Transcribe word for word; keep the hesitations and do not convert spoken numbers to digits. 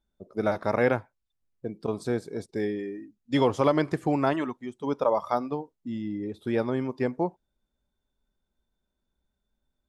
de la carrera. Entonces, este, digo, solamente fue un año lo que yo estuve trabajando y estudiando al mismo tiempo.